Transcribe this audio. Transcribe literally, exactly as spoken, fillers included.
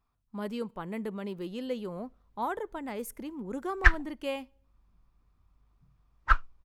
மதியம் பன்னெண்டு மணி வெயில்லயும் ஆர்டர் பண்ண ஐஸ்கிரீம் உருகாம வந்திருக்கே